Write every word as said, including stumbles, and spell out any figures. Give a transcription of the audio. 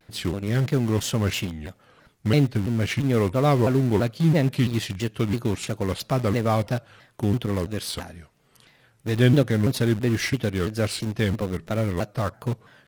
e anche un grosso macigno. Mentre il macigno rotolava lungo la china, anche gli si gettò di corsa con la spada levata contro l'avversario. Vedendo che non sarebbe riuscito a rialzarsi in tempo per parare l'attacco,